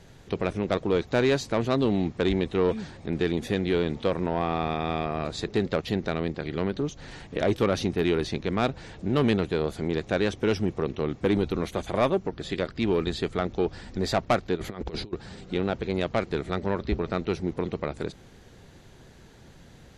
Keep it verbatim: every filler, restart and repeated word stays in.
Para hacer un cálculo de hectáreas, estamos hablando de un perímetro del incendio en torno a setenta, ochenta, noventa kilómetros. Eh, hay zonas interiores sin quemar, no menos de doce mil hectáreas, pero es muy pronto. El perímetro no está cerrado porque sigue activo en ese flanco, en esa parte del flanco sur y en una pequeña parte del flanco norte, y por lo tanto es muy pronto para hacer esto.